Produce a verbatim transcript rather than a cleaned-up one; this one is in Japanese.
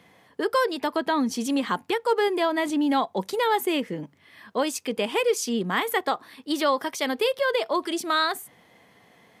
ウコンにとことんしじみはっぴゃっこぶんでおなじみの沖縄製粉、美味しくてヘルシー前里、以上各社の提供でお送りします。